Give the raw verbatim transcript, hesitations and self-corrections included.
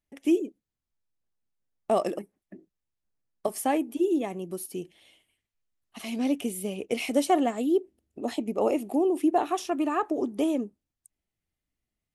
دي اه الاوف سايد دي يعني بصي، هفهمها لك ازاي. ال حداشر لعيب، واحد بيبقى واقف جون وفي بقى عشرة بيلعبوا قدام.